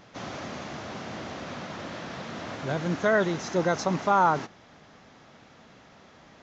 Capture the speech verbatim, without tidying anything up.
eleven thirty, still got some fog.